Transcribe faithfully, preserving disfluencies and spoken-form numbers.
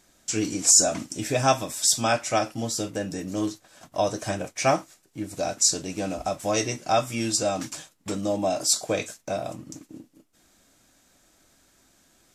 It's um if you have a smart track, most of them, they know all the kind of trap you've got, so they're gonna avoid it. I've used um the normal square um